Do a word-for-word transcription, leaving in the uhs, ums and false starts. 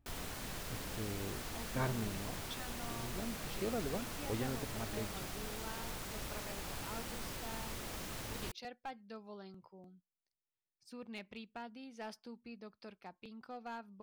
este, carne, ¿no? Y bueno, pues sí, órale, va. Pollame to naklejte. Do prvého augusta bude čerpať dovolenku. Súrne prípady zastúpi doktorka Pinková v